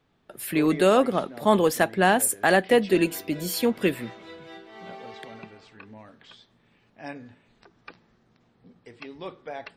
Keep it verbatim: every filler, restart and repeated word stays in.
Fléodogre prendre sa place à la tête de l'expédition prévue.